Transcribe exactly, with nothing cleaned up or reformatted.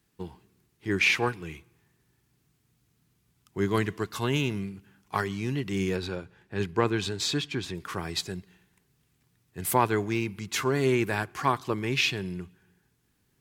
here shortly. We're going to proclaim our unity as a as brothers and sisters in Christ. And, and Father, we betray that proclamation